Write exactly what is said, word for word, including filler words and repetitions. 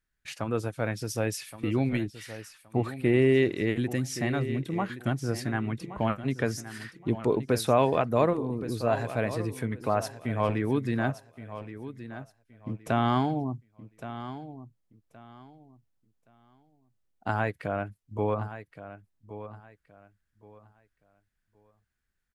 questão das referências a esse filme, porque ele tem cenas muito marcantes, assim, né? Muito icônicas, e o, po- o pessoal adora u- usar referências de filme clássico em Hollywood, né? Então, ai, cara, boa.